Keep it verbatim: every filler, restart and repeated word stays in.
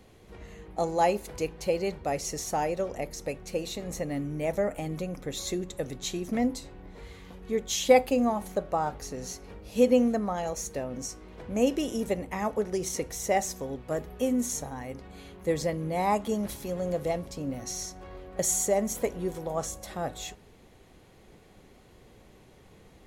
A life dictated by societal expectations and a never-ending pursuit of achievement? You're checking off the boxes, hitting the milestones, maybe even outwardly successful, but inside there's a nagging feeling of emptiness, a sense that you've lost touch.